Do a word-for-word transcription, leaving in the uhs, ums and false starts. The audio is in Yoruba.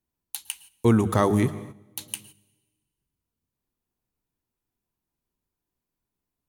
Olùkàwé.